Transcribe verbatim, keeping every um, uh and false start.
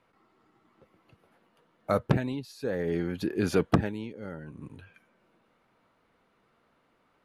A penny saved is a penny earned.